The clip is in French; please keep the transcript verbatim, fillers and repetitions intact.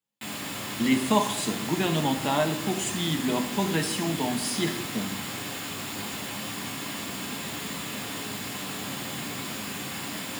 Les forces gouvernementales poursuivent leur progression dans Sirte.